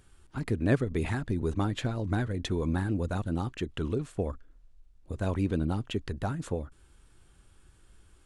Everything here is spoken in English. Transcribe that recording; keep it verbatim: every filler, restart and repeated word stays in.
I could never be happy with my child married to a man without an object to live for, without even an object to die for.